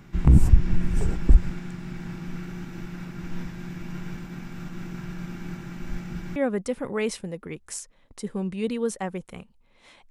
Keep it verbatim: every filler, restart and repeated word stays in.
Of a different race from the Greeks, to whom beauty was everything.